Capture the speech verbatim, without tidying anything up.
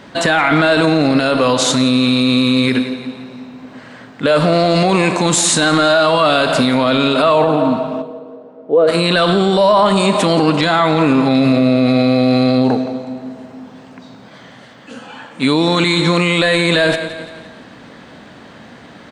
تعملون بصير له ملك السماوات والأرض وإلى الله ترجع الأمور يولج الليل